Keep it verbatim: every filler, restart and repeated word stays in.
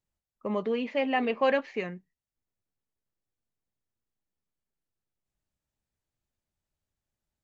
Como tú dices, la mejor opción.